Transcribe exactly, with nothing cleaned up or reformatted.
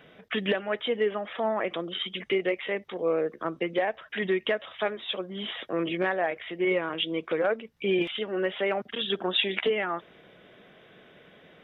Plus de la moitié des enfants est en difficulté d'accès pour euh, un pédiatre. Plus de quatre femmes sur dix ont du mal à accéder à un gynécologue. Et si on essaye en plus de consulter un